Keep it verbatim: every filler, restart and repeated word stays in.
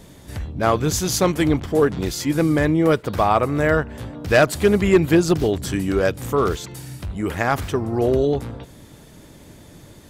Now this is something important. You see the menu at the bottom there? That's going to be invisible to you at first. You have to roll